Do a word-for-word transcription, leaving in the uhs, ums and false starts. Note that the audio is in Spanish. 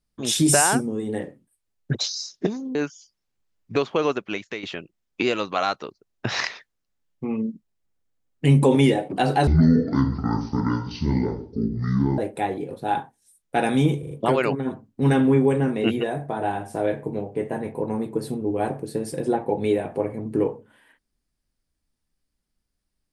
Mitad Muchísimo dinero. es dos juegos de PlayStation y de los baratos. Mm, En comida, haz, haz como en referencia a la comida. de calle. O sea, para mí Ah, creo que bueno, una, una muy buena ujú, medida para saber como qué tan económico es un lugar, pues es, es la comida. Por ejemplo,